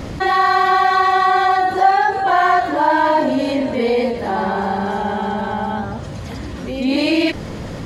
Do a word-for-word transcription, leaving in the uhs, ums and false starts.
Tempat lahir beta.